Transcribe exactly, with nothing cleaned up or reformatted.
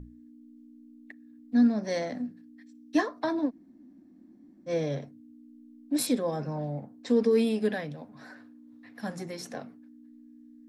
なので、いや、あの、で、むしろあの、ちょうどいいぐらいの感じでした。